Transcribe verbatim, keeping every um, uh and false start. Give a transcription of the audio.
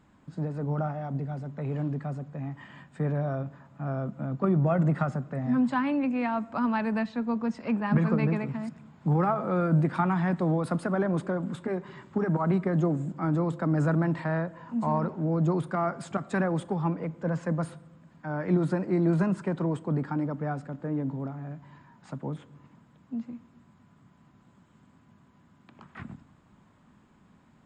जैसे घोड़ा है आप दिखा सकते हैं, हिरण दिखा सकते हैं, फिर आ, आ, कोई भी बर्ड दिखा सकते हैं। हम चाहेंगे कि आप हमारे दर्शकों को कुछ एग्जाम्पल देके दिखाएं। घोड़ा दिखाना है तो वो सबसे पहले उसके उसके पूरे बॉडी के जो जो उसका मेजरमेंट है और वो जो उसका स्ट्रक्चर है उसको हम एक तरह से बस इल्यूजन इल्यूजन्स के थ्रू उसको दिखाने का प्रयास करते हैं। ये घोड़ा है सपोज जी।